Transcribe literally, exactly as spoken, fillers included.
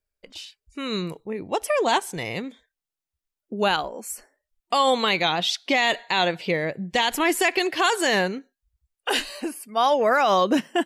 Hmm, wait, what's her last name? Wells. Oh my gosh, get out of here. That's my second cousin. Small world.